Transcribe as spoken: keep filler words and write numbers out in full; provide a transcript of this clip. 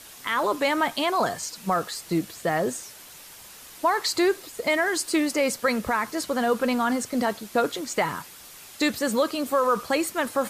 Alabama analyst, Mark Stoops says. Mark Stoops enters Tuesday's spring practice with an opening on his Kentucky coaching staff. Stoops is looking for a replacement for